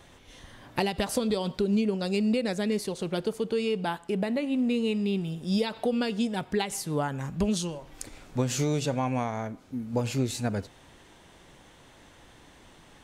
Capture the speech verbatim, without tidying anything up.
à la personne de Anthony Longangende nazane sur ce plateau photo yeba et bandaki ndenge nini ya komaki na place wana. Bonjour. Bonjour Jamama, bonjour Sinabat.